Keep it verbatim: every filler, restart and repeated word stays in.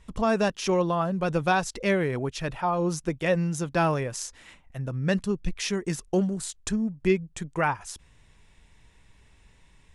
Apply that shoreline by the vast area which had housed the Gens of Dalius, and the mental picture is almost too big to grasp.